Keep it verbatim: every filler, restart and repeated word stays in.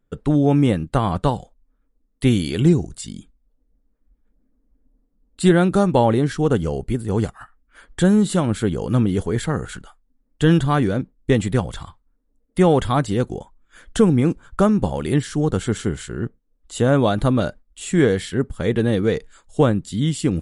多面大盗第六集。既然甘宝林说的有鼻子有眼儿，真像是有那么一回事儿似的，侦查员便去调查。调查结果证明甘宝林说的是事实，前晚他们确实陪着那位患急性